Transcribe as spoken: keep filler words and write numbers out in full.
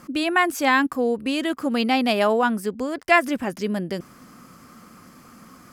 बे मानसिया आंखौ बे रोखोमै नायनायाव आं जोबोद गाज्रि फाज्रि मोनदों!